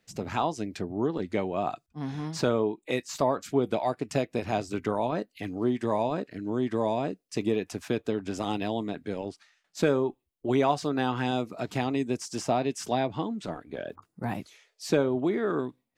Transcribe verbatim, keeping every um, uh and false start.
of housing to really go up. Mm-hmm. So it starts with the architect that has to draw it and redraw it and redraw it to get it to fit their design element bills. So we also now have a county that's decided slab homes aren't good. Right. So we're